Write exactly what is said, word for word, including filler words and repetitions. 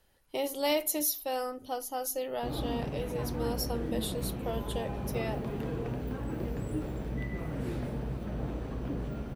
His latest film, Pasazi Raja, is his most ambitious project yet.